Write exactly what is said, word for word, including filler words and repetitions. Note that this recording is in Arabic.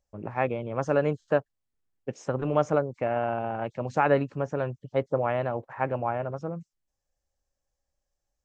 ولا حاجه يعني. مثلا انت بتستخدمه مثلا ك... كمساعده ليك مثلا في حته معينه او في حاجه معينه مثلا.